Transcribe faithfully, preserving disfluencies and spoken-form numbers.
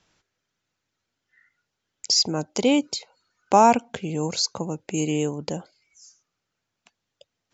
смотреть парк юрского периода